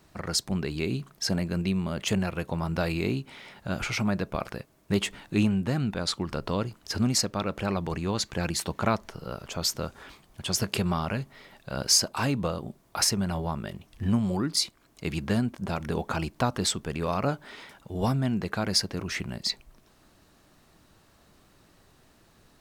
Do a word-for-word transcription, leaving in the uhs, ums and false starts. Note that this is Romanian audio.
răspunde ei, să ne gândim ce ne-ar recomanda ei și așa mai departe. Deci îi îndemn pe ascultători să nu ni se pară prea laborios, prea aristocrat această, această chemare, să aibă asemenea oameni, nu mulți, evident, dar de o calitate superioară, oameni de care să te rușinezi.